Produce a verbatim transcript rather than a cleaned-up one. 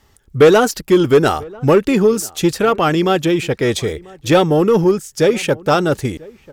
Ballast kill વિના, multihulls છીછરા પાણીમાં જઈ શકે છે, જ્યાં મોનોહુલ્સ જઈ શકતા નથી.